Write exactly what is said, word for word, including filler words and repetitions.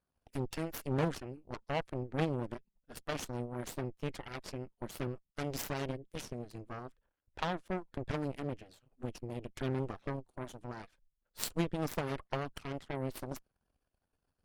Intense emotion will often bring with it, especially where some future action or some undecided issue is involved, powerful, compelling images which may determine the whole course of life, sweeping aside all contrary solutions.